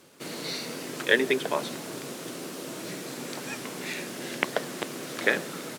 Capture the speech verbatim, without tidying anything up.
Anything's possible. Okay.